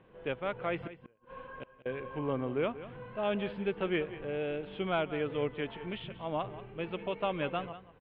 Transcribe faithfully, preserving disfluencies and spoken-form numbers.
ilk defa Kayseri e, kullanılıyor. Daha öncesinde tabii e, Sümer'de yazı ortaya çıkmış ama Mezopotamya'dan